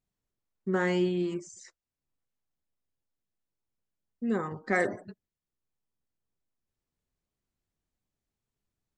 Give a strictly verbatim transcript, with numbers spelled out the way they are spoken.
Mas, não, cara,